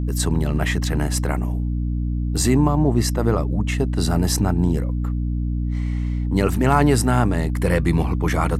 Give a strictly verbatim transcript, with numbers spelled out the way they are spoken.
co měl našetřené stranou. Zima mu vystavila účet za nesnadný rok. Měl v Miláně známé, které by mohl požádat